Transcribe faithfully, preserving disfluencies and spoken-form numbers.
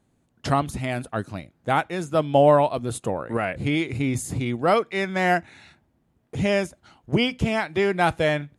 Trump's hands are clean. That is the moral of the story. Right. He he's he wrote in there his we can't do nothing.